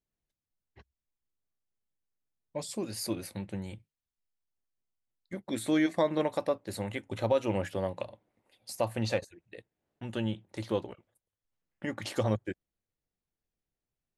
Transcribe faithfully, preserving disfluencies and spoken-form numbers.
あ、そうです、そうです、本当に。よくそういうファンドの方って、その結構キャバ嬢の人なんか、スタッフにしたりするんで、本当に適当だと思います。よく聞く話で。